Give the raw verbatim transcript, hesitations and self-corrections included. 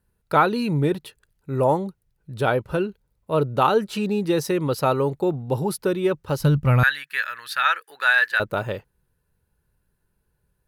काली मिर्च, लौंग, जायफल और दालचीनी जैसे मसालों को बहु स्तरीय फसल प्रणाली के अनुसार उगाया जाता है।